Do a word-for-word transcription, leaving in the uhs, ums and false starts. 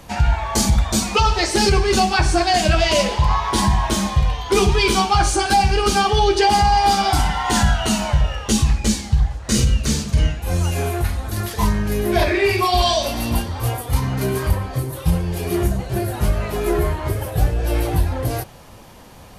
¿Dónde es el grupito más alegre? A ver. Grupito más alegre, una bulla. ¡Perrigo!